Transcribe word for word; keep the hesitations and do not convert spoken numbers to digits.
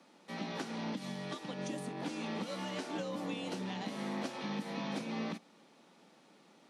I'ma just be a glowing light.